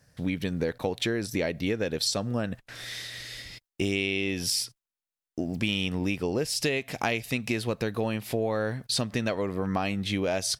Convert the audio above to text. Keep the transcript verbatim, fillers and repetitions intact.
weaved in their culture is the idea that if someone is being legalistic, I think is what they're going for, something that would remind you as